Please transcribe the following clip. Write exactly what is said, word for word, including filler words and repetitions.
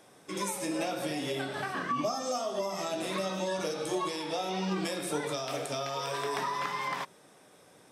This the Navi Malawa Hanina Mora Dugeban Melfokarkai.